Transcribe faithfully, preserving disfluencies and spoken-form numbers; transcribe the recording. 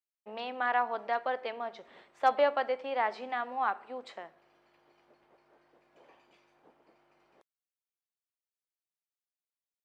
મેં મારા હોદ્દા પર તેમજ સભ્યપદેથી રાજીનામું આપ્યું છે.